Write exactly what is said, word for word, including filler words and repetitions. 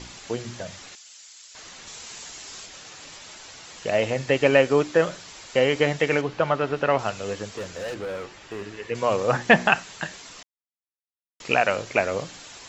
Winter. Que hay gente que le guste, que hay que gente que le gusta matarse trabajando, que se entiende, ¿eh? Pero, de, de modo. Claro, claro.